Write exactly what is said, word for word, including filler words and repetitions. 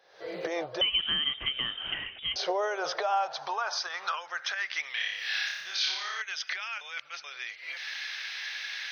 being this word is God's blessing overtaking me. This word is God's ability.